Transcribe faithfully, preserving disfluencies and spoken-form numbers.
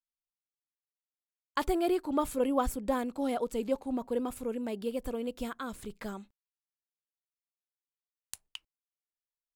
Ateng'eri kuma bũrũri wa Sudan kũhoya ũteithio kuma kũrĩ mabũrũri maingĩ gĩtarũ-inĩ kĩa Afrika.